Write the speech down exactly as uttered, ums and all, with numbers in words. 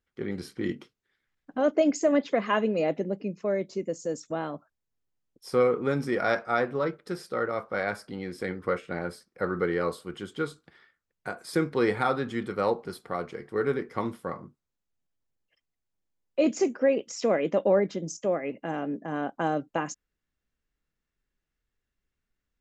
getting to speak. Oh, thanks so much for having me. I've been looking forward to this as well. So, Lindsay, I, I'd like to start off by asking you the same question I asked everybody else, which is just uh, simply, how did you develop this project? Where did it come from? It's a great story, the origin story um, uh, of basketball.